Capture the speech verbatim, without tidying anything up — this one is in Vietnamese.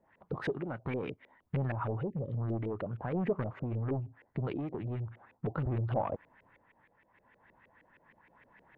thực sự rất là tệ, nên là hầu hết mọi người đều cảm thấy rất là phiền luôn. Tôi nghĩ tự nhiên một cái huyền thoại